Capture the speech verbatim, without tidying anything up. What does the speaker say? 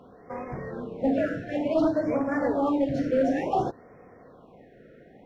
Porque a igreja transformada no homem de Deus